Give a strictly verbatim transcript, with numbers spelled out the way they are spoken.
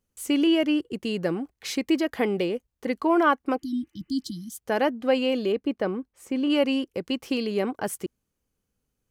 Ciliary इतीदं क्षितिजखण्डे त्रिकोणात्मकम् अपि च स्तरद्वये लेपितं सिलियरी एपिथीलियम् अस्ति।